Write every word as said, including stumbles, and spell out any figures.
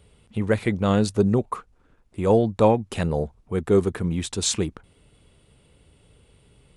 He recognized the nook, the old dog kennel where Govicum used to sleep.